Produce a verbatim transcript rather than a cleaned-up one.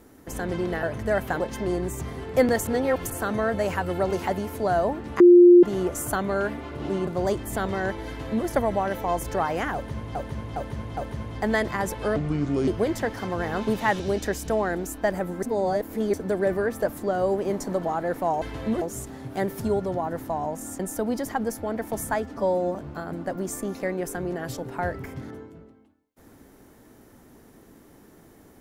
They're a which means in the summer they have a really heavy flow. The summer, the late summer, most of our waterfalls dry out. Oh, oh, oh. And then as early winter come around, we've had winter storms that have flooded the rivers that flow into the waterfall and fuel the waterfalls. And so we just have this wonderful cycle um, that we see here in Yosemite National Park.